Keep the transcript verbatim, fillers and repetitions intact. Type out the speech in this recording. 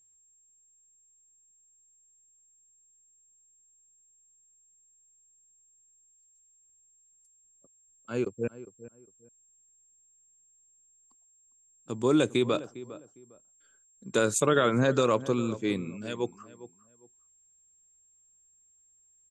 ايوه فاهم. طب بقول لك ايه بقى، انت هتتفرج على نهائي دوري ابطال اللي فين، نهائي بكره؟